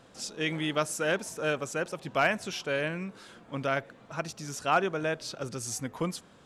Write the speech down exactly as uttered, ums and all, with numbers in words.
irgendwie was selbst, äh, was selbst auf die Beine zu stellen. Und da hatte ich dieses Radioballett, also das ist eine Kunst,